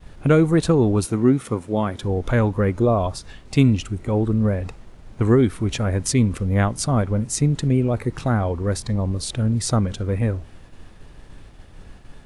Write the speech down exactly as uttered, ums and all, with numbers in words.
and over it all was the roof of white or pale grey glass, tinged with golden red, the roof which I had seen from the outside when it seemed to me like a cloud resting on the stony summit of a hill.